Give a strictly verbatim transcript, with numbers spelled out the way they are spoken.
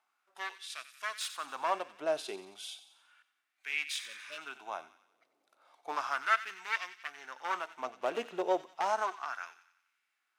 Po sa Thoughts from the Mount of Blessings, page one oh one. Kung hanapin mo ang Panginoon at magbalik loob araw-araw,